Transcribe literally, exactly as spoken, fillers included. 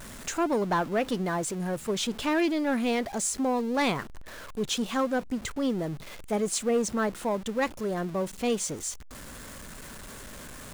trouble about recognizing her, for she carried in her hand a small lamp, which she held up between them, that its rays might fall directly on both faces.